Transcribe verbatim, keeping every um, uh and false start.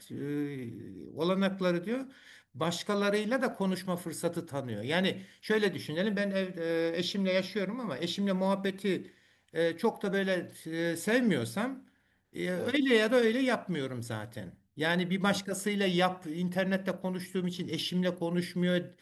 e, olanakları diyor, başkalarıyla da konuşma fırsatı tanıyor. Yani şöyle düşünelim, ben ev, e, eşimle yaşıyorum ama eşimle muhabbeti e, çok da böyle e, sevmiyorsam e, Evet. öyle ya da öyle yapmıyorum zaten. Yani bir başkasıyla yap, internette konuştuğum için eşimle konuşmuyor